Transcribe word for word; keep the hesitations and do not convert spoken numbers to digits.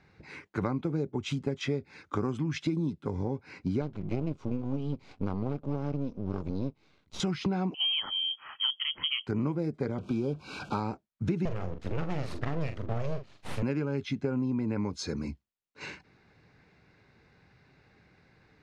Kvantové počítače k rozluštění toho, jak geny fungují na molekulární úrovni, což nám nové terapie a vyvinout nové zbraně k boji s nevyléčitelnými nemocemi.